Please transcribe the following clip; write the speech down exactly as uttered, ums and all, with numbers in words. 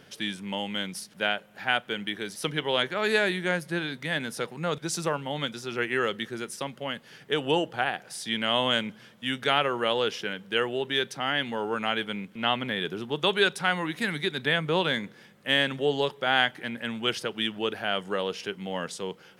These moments that happen because some people are like, oh yeah, you guys did it again. It's like, well, no, this is our moment. This is our era, because at some point it will pass, you know, and you got to relish in it. There will be a time where we're not even nominated. There's, well, there'll be a time where we can't even get in the damn building, and we'll look back and, and wish that we would have relished it more. So